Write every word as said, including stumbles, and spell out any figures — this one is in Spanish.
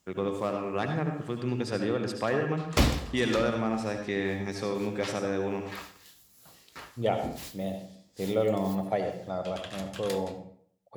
El God of War Ragnarok, que fue el último que salió, el Spider-Man. Y el LoL, hermano, sabes que eso nunca sale de uno. Ya, bien. El LoL no, no falla, la verdad. Es un juego